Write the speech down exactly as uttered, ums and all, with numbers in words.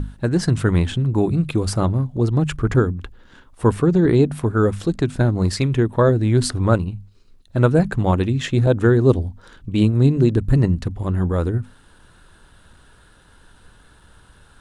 At this information, Go Inkyo-sama was much perturbed, for further aid for her afflicted family seemed to require the use of money, and of that commodity she had very little, being mainly dependent upon her brother.